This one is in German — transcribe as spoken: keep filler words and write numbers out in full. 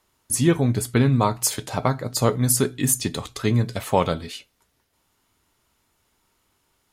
Die Harmonisierung des Binnenmarkts für Tabakerzeugnisse ist jedoch dringend erforderlich.